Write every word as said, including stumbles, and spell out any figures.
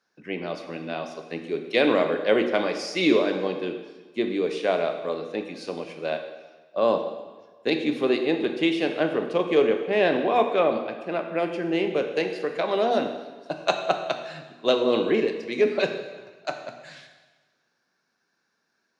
the dream house we're in now. So thank you again, Robert. Every time I see you, I'm going to give you a shout out, brother. Thank you so much for that. Oh, thank you for the invitation. I'm from Tokyo, Japan. Welcome. I cannot pronounce your name, but thanks for coming on. Let alone read it to begin with.